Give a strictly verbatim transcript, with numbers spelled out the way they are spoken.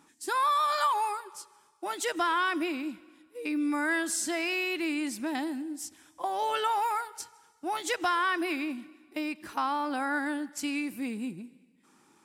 So Lord, won't you buy me a Mercedes-Benz? Oh Lord, won't you buy me a color T V?